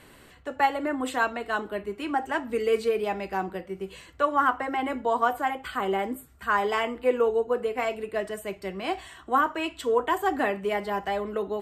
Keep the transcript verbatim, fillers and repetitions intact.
तो पहले मैं मुशाब में काम करती थी, मतलब विलेज एरिया में काम करती थी। तो वहां पे मैंने बहुत सारे थाईलैंड थाईलैंड के लोगों को देखा एग्रीकल्चर सेक्टर में। वहां पे एक छोटा सा घर दिया जाता है उन लोगों